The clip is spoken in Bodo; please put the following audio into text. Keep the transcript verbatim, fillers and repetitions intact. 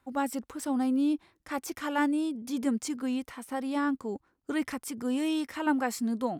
बाजेट फोसावनायनि खाथि खालानि दिदोमथि गैयै थासारिया आंखौ रैखाथि गैयै खालामगासिनो दं।